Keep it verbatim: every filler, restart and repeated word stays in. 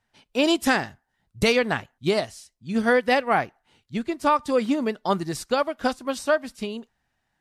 Anytime, day or night. Yes, you heard that right. You can talk to a human on the Discover customer service team